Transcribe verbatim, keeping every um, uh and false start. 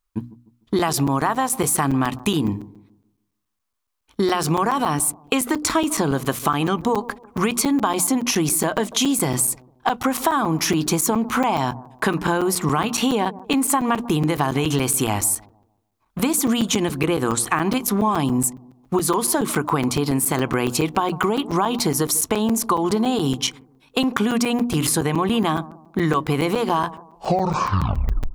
Las Moradas de San Martín. Las Moradas is the title of the final book written by Saint Teresa of Jesus, a profound treatise on prayer, composed right here in San Martín de Valdeiglesias. This region of Gredos and its wines was also frequented and celebrated by great writers of Spain's golden age, including Tirso de Molina, Lope de Vega, Jorge